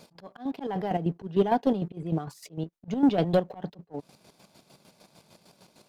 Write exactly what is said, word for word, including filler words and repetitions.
anche alla gara di pugilato nei pesi massimi, giungendo al quarto posto.